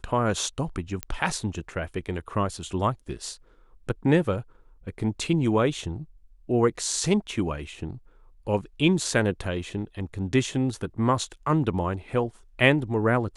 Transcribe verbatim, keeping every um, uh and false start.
entire stoppage of passenger traffic in a crisis like this, but never a continuation or accentuation of insanitation and conditions that must undermine health and morality.